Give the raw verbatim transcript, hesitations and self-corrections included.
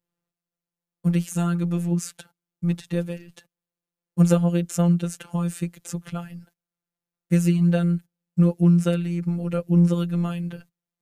Und ich sage bewusst mit der Welt. Unser Horizont ist häufig zu klein. Wir sehen dann nur unser Leben oder unsere Gemeinde